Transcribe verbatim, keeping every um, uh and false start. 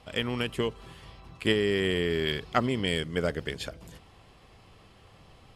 en un hecho que a mí me, me da que pensar.